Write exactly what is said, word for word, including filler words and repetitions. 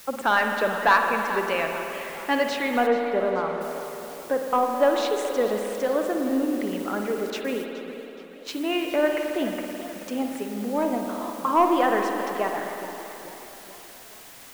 Time jumped back into the dance, and the tree mother stood alone. But although she stood as still as a moonbeam under the tree, she made Eric think of dancing more than all the others put together.